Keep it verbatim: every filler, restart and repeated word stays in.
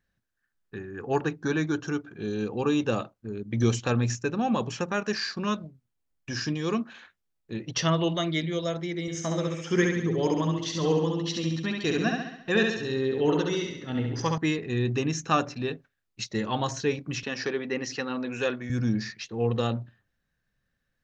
E, oradaki göle götürüp e, orayı da e, bir göstermek istedim ama bu sefer de şuna düşünüyorum. E, İç Anadolu'dan geliyorlar diye de insanları sürekli bir ormanın içine ormanın içine gitmek yerine evet e, orada bir hani ufak bir e, deniz tatili işte Amasra'ya gitmişken şöyle bir deniz kenarında güzel bir yürüyüş işte oradan